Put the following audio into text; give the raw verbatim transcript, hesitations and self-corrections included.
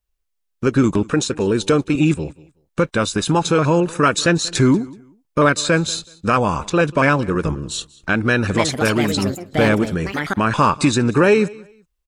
The Google principle is don't be evil. But does this motto hold for AdSense too? O AdSense, thou art led by algorithms, and men have lost their reason. Bear with me, my heart is in the grave.